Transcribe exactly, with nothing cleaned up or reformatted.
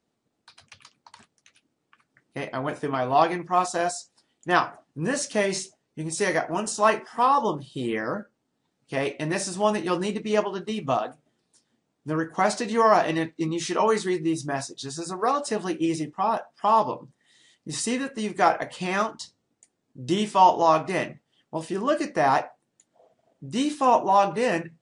Okay, I went through my login process. Now, in this case, you can see I got one slight problem here. Okay, and this is one that you'll need to be able to debug. The requested U R L, and, it, and you should always read these messages. This is a relatively easy pro problem. You see that you've got account default logged in. Well, if you look at that, default logged in